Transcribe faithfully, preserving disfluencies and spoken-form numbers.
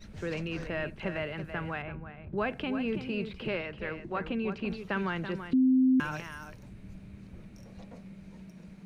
where they need to pivot in some way. What can you teach kids, or what can you teach someone just out?